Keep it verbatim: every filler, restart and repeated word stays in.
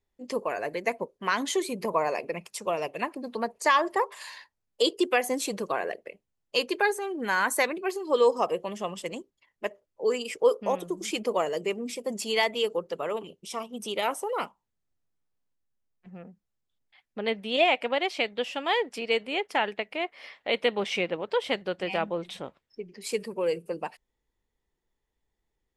সিদ্ধ করা লাগবে। দেখো, মাংস সিদ্ধ করা লাগবে না, কিছু করা লাগবে না, কিন্তু তোমার চালটা এইটি পার্সেন্ট সিদ্ধ করা লাগবে। এইটি পার্সেন্ট না, সেভেন্টি পার্সেন্ট হলেও হবে, কোনো সমস্যা নেই। বাট ওই ওই হুম। অতটুকু সিদ্ধ করা লাগবে, এবং সেটা জিরা দিয়ে করতে পারো, শাহি জিরা আছে না? হুম, মানে দিয়ে একেবারে সেদ্ধর সময় জিরে দিয়ে চালটাকে এতে বসিয়ে দেবো তো, সেদ্ধতে, হ্যাঁ যা হ্যাঁ, বলছো? সিদ্ধ সিদ্ধ করে ফেলবা।